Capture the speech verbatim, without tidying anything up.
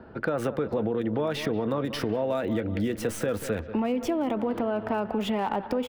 Така запекла боротьба, що вона відчувала, як б'ється серце. Моє тіло працювало як уже отточений